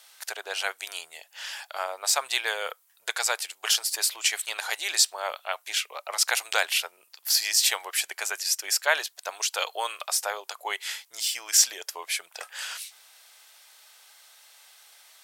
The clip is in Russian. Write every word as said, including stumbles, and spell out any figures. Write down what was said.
некоторые даже обвинения. На самом деле доказательств в большинстве случаев не находились, мы опишем, расскажем дальше, в связи с чем вообще доказательства искались, потому что он оставил такой нехилый след, в общем-то.